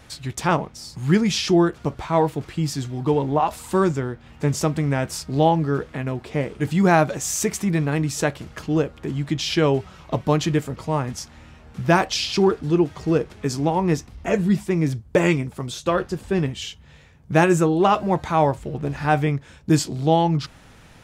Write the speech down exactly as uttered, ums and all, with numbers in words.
your talents. Really short but powerful pieces will go a lot further than something that's longer and okay. If you have a sixty to ninety second clip that you could show a bunch of different clients, that short little clip, as long as everything is banging from start to finish, that is a lot more powerful than having this long